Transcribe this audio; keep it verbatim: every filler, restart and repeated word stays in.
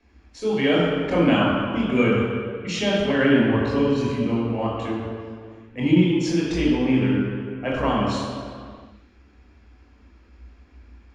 Sylvia, come now, be good. You shan't wear any more clothes if you don't want to. And you needn't sit at table neither, I promise.